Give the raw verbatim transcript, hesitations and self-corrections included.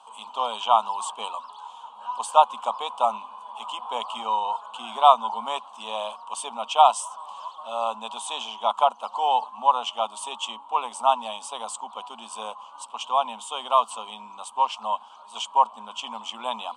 in to je Žanu uspelo. Postati kapetan ekipe, ki, jo, ki igra nogomet, je posebna čast. Ne dosežeš ga kar tako, moraš ga doseči poleg znanja in vsega skupaj tudi z spoštovanjem soigralcev in nasplošno z športnim načinom življenja.